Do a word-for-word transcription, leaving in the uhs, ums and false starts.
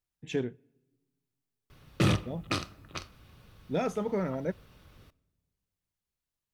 تشيري. لا اصل ممكن انا